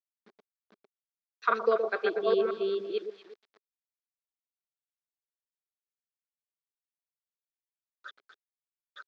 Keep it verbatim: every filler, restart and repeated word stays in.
ทำตัวปกติดีดี